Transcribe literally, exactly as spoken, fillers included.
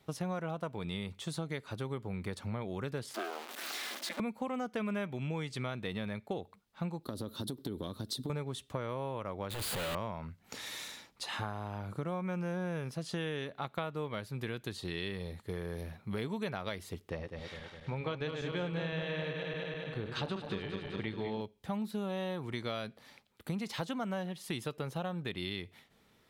생활을 하다 보니 추석에 가족을 본 게 정말 오래됐어요. 지금은 코로나 때문에 못 모이지만 내년엔 꼭 한국 가서 가족들과 같이 보내고 싶어요 라고 하셨어요. 자, 그러면은 사실 아까도 말씀드렸듯이 그 외국에 나가 있을 때 뭔가 내 주변에 그 가족들 그리고 평소에 우리가 굉장히 자주 만날 수 있었던 사람들이